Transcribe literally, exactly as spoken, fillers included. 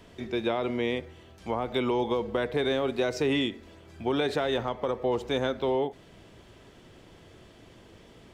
इंतज़ार में वहाँ के लोग बैठे रहे और जैसे ही बुल्ले शाह यहाँ पर पहुँचते हैं तो